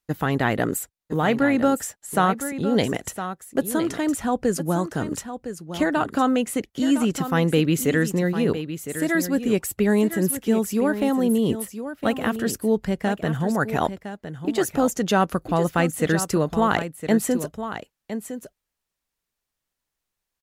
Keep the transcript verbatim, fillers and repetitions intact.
to find items. Library books, socks, you name it. But sometimes help is welcomed. Care dot com makes it easy to find babysitters near you. Sitters with the experience and skills your family needs, like after-school pickup and homework help. You just post a job for qualified sitters to apply, and since